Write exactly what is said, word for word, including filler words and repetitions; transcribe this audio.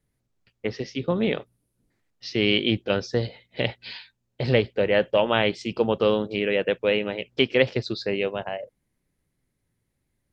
Ese es hijo mío. Sí, y entonces es la historia toma y sí como todo un giro, ya te puedes imaginar. ¿Qué crees que sucedió más adelante?